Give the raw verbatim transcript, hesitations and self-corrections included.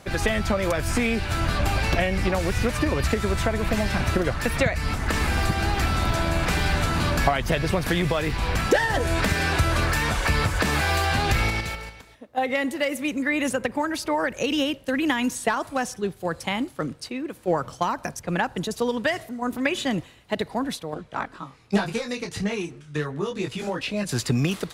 The San Antonio F C, and you know, let's, let's do it. Let's kick it. Let's try to go for one more time. Here we go. Let's do it. All right, Ted, this one's for you, buddy. Ted! Again, today's meet and greet is at the corner store at eighty-eight thirty-nine Southwest Loop four ten from two to four o'clock. That's coming up in just a little bit. For more information, head to corner store dot com. Now, if you can't make it tonight, there will be a few more chances to meet the